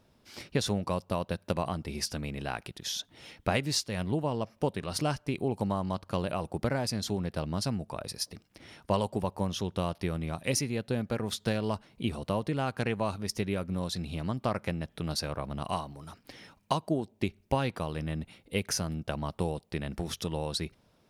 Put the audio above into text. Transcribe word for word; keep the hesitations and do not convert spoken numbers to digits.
ja suun kautta otettava antihistamiinilääkitys. Päivystäjän luvalla potilas lähti ulkomaanmatkalle alkuperäisen suunnitelmansa mukaisesti. Valokuvakonsultaation ja esitietojen perusteella ihotautilääkäri vahvisti diagnoosin hieman tarkennettuna seuraavana aamuna. Akuutti paikallinen eksantamatoottinen pustuloosi,